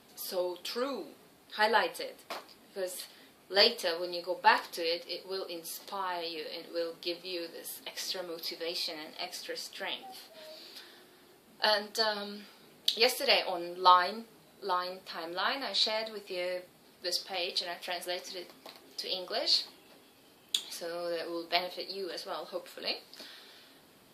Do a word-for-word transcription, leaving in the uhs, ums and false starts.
so true, highlighted, because later when you go back to it, it will inspire you and will give you this extra motivation and extra strength. And um, yesterday on Line, Line Timeline, I shared with you this page and I translated it to English, so that will benefit you as well, hopefully.